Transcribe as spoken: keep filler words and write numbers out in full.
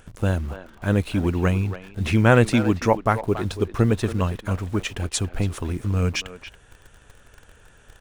Them, anarchy would reign, and humanity would drop backward into the primitive night out of which it had so painfully emerged.